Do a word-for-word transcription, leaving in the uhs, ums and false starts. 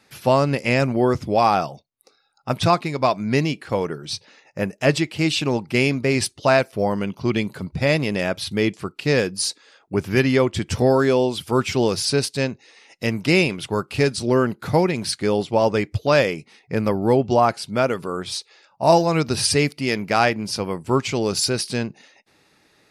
fun and worthwhile. I'm talking about Minicoders, an educational game-based platform including companion apps made for kids with video tutorials, virtual assistant, and games where kids learn coding skills while they play in the Roblox metaverse, all under the safety and guidance of a virtual assistant